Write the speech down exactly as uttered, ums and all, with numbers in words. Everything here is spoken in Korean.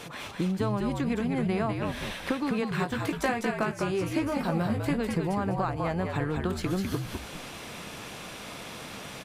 인정을 해주기로 했는데요. 결국 이게 다주택자에게까지 세금 감면 혜택을 제공하는 거 아니냐는 반론도 지금